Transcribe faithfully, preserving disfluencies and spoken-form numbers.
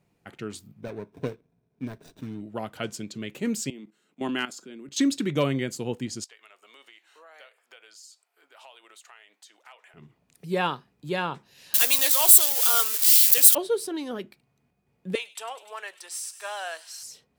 actors that were put next to Rock Hudson to make him seem more masculine, which seems to be going against the whole thesis statement of the movie. Right. That, that is, that Hollywood was trying to out him. Yeah, yeah. I mean, there's also um, there's also something like they don't want to discuss